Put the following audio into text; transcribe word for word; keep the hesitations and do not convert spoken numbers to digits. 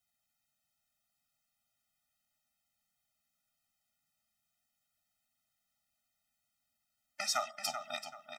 Esatto.